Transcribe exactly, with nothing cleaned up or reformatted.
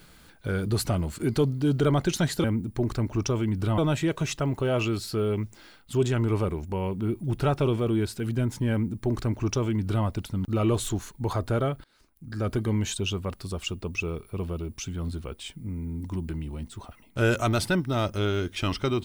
do Stanów. To dramatyczna historia, punktem kluczowym i dramatyczna. Ona się jakoś tam kojarzy z złodziejami rowerów, bo utrata roweru jest ewidentnie punktem kluczowym i dramatycznym dla losów bohatera. Dlatego myślę, że warto zawsze dobrze rowery przywiązywać grubymi łańcuchami. A następna książka